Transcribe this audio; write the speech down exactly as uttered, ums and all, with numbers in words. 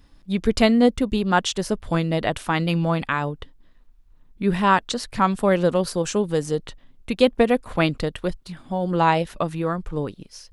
You pretended to be much disappointed at finding Moin out. You had just come for a little social visit to get better acquainted with the home life of your employees.